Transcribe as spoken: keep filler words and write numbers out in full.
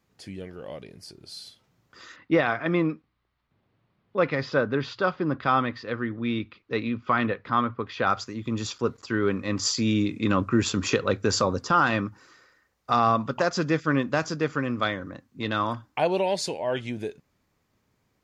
to younger audiences. Yeah, I mean, like I said, there's stuff in the comics every week that you find at comic book shops that you can just flip through and, and see, you know, gruesome shit like this all the time. Um, but that's a different that's a different environment, you know. I would also argue that